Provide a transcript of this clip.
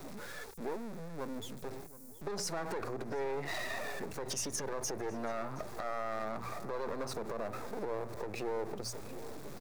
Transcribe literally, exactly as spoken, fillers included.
Byl svátek hudby dva tisíce dvacet jedna a byla tam Emma Smetana, jo, takže prostě